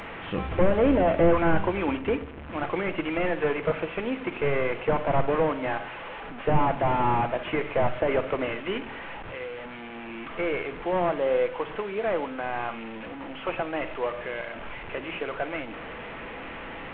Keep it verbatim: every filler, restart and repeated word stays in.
Eoline è una community, una community di manager di professionisti che, che opera a Bologna già da, da circa sei otto mesi ehm, e vuole costruire un, um, un social network che agisce localmente